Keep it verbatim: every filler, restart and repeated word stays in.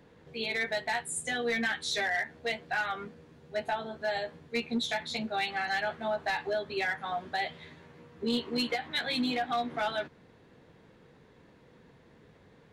theater, but that's still, we're not sure. With um, with all of the reconstruction going on, I don't know if that will be our home, but we, we definitely need a home for all of